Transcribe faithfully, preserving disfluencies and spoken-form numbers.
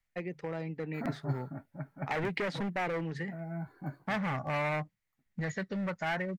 है कि थोड़ा इंटरनेट इशू हो। अभी क्या सुन पा रहे हो मुझे? हाँ हाँ, अ, जैसे तुम बता रहे हो